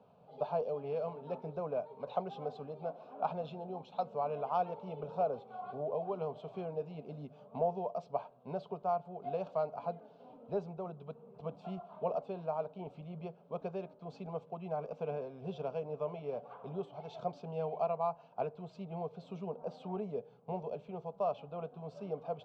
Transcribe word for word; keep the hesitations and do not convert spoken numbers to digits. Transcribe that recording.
ضحايا اوليائهم، لكن الدوله ما تحملش مسؤوليتنا. احنا جينا اليوم باش نتحدثوا على العالقين بالخارج واولهم سفير النذير اللي موضوع اصبح الناس كل تعرفوا لا يخفى عن احد. لازم الدوله تبت فيه، والاطفال العالقين في ليبيا وكذلك التونسيين المفقودين على اثر الهجره غير النظاميه اللي يوصلوا حتى خمسمائة وأربعة، على التونسيين اللي هم في السجون السوريه منذ ألفين وثلاثة عشر، والدوله التونسيه ما تحبش